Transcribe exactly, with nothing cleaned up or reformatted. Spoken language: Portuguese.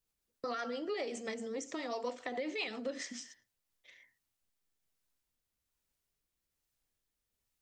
Lá no inglês, mas no espanhol eu vou ficar devendo.